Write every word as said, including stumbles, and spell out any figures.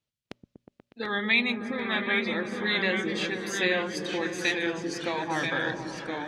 The remaining crew members are freed as the ship sails towards San Francisco Harbor.